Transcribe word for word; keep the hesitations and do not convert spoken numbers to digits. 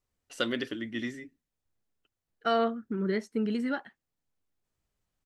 احسن مني في الانجليزي. اه، مدرسة انجليزي بقى.